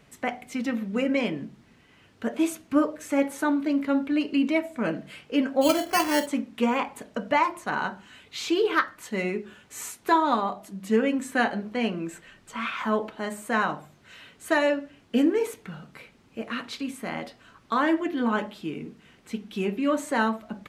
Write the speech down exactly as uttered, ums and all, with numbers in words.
expected of women. But this book said something completely different. In order for her to get better, she had to start doing certain things to help herself. So in this book, it actually said, I would like you to give yourself a